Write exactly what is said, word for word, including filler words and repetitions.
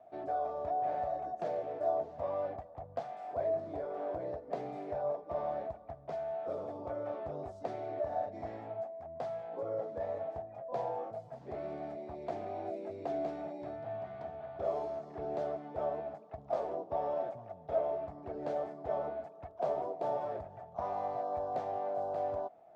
Don't hesitate, don't fight. When you're with me, I'll fly. The world will see that you were meant for me. Dum dum dum, oh boy. Dum dum dum, oh boy.